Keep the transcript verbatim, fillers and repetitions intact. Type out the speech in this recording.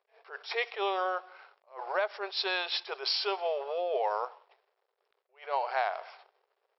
particular uh, references to the Civil War we don't have.